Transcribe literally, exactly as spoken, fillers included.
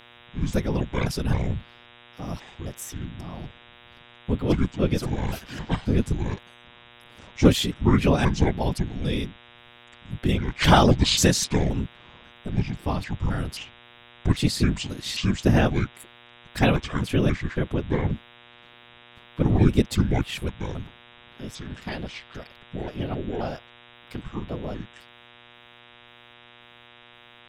It's like a little accident. Uh, let's see. No. We'll, we'll, we'll get some. We'll get some. Pushy, Virgil ultimately being a child of the system and losing foster parents. But she seems, she seems to have like kind of a tense relationship with them. But don't really get too much with them. They seem kind of strict. Well, you know what? Compared to like